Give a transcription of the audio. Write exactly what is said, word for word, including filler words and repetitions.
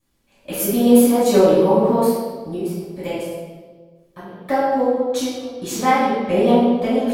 エスビーエス ラジオ日本放送ニュースアップです。アメリカ訪中イスラエル米アメリカ